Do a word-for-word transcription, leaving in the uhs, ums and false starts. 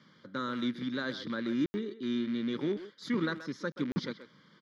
dans les villages malais et Nénéro sur l'axe cinq Mouchak.